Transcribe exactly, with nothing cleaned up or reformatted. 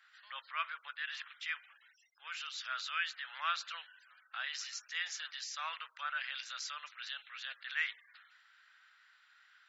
no próprio Poder Executivo, cujas razões demonstram a existência de saldo para a realização do presente projeto de lei.